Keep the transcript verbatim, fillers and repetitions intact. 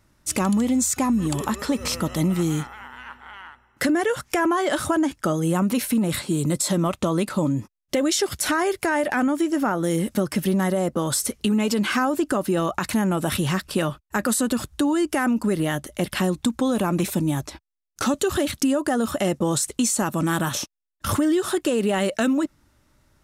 Sgamwyr yn sgamio a cliclgod yn fu. Cymerwch gamau ychwanegol i amddiffyn eich hun y tymor dolig hwn. Dewiswch tair gair anodd i ddyfalu fel cyfrinau'r e-bost i wneud yn hawdd i gofio ac yn anoddach i hacio, a gosodwch dwy gam gwiriad er cael dwbl yr amddiffyniad. Codwch eich diogelwch e-bost i safon arall. Chwiliwch y geiriau ymwybyddiaeth